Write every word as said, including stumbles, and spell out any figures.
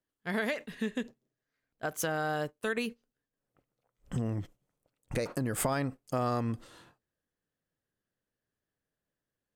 All right. That's uh thirty. Mm. Okay, and you're fine. Um,